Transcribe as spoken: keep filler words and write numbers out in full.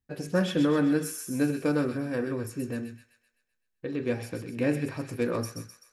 ما تسمعش ان هو الناس الناس بتوعنا بيروحوا يعملوا غسيل دم؟ ايه اللي بيحصل؟ الجهاز بيتحط فين اصلا؟